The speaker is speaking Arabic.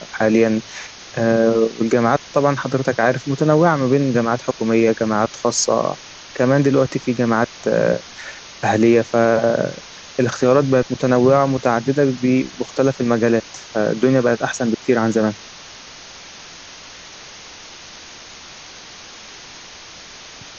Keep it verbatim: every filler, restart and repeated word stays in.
حاليا. آه، والجامعات طبعا حضرتك عارف متنوعة ما بين جامعات حكومية، جامعات خاصة، كمان دلوقتي في جامعات آه، أهلية. فالاختيارات بقت متنوعة متعددة بمختلف المجالات، فالدنيا بقت أحسن بكتير عن زمان.